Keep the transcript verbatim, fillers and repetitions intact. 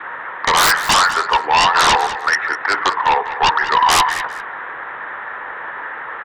but I find that the long hours makes it difficult for me to hum.